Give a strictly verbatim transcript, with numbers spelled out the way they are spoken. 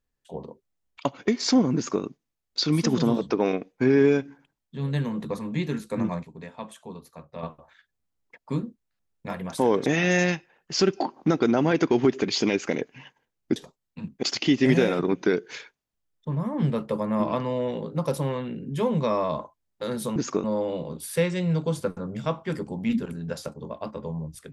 コード。あ、え、そうなんですか？それ見たことなかったかも。へえ。ジョン・レノンとか、そのビートルズかなんかの曲でハープシコードを使った曲がありました、ね。はい。えー、それ、なんか名前とか覚えてたりしてないですかね？うん、ちょっと聞いてみたいなと思って。えー、そうなんだったかな、うん、あの、なんかその、ジョンが、その、生前に残した未発表曲をビートルズで出したことがあったと思うんですけど、